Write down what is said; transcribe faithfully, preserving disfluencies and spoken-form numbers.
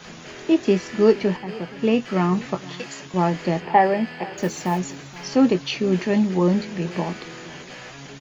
It is good to have a playground for kids while their parents exercise so the children won't be bored.